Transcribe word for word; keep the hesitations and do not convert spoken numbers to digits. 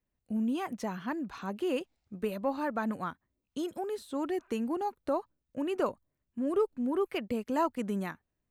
ᱩᱱᱤᱭᱟᱜ ᱡᱟᱦᱟᱱ ᱵᱷᱟᱜᱮ ᱵᱮᱣᱦᱟᱨ ᱵᱟᱹᱱᱩᱜᱼᱟ ᱾ ᱤᱧ ᱩᱱᱤ ᱥᱩᱨ ᱨᱮ ᱛᱮᱸᱜᱚᱱ ᱚᱠᱛᱚ ᱩᱱᱤ ᱫᱚ ᱢᱩᱨᱩᱠ ᱢᱩᱨᱩᱠᱼᱮ ᱰᱷᱮᱠᱞᱟᱣ ᱠᱤᱫᱤᱧᱟ ᱾